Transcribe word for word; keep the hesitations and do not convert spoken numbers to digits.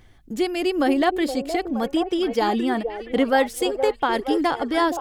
जे मेरी महिला प्रशिक्षक मती धीरजै आह्लियां न, रिवर्सिंग ते पार्किंग दा अभ्यास